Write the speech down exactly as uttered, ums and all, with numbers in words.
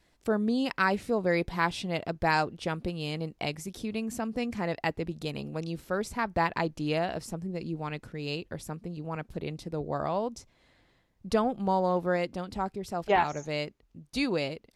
For me, I feel very passionate about jumping in and executing something kind of at the beginning. When you first have that idea of something that you want to create or something you want to put into the world, don't mull over it. Don't talk yourself yes. out of it. Do it.